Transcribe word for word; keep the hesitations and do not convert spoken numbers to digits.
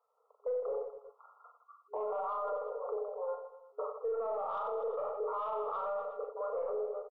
Und da haben wir das Thema bearbeitet und wir haben aber das Modell